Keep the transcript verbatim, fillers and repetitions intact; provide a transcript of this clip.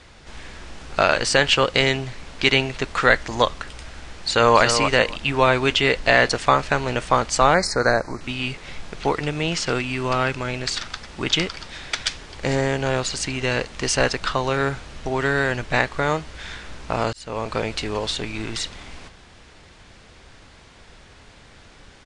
uh, essential in getting the correct look. So, so I see that U I widget adds a font family and a font size, so that would be important to me. So U I minus widget. And I also see that this adds a color, border, and a background. Uh, so I'm going to also use